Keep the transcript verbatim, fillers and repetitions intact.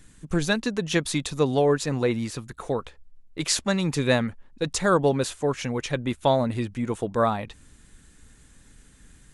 He presented the gypsy to the lords and ladies of the court, explaining to them the terrible misfortune which had befallen his beautiful bride.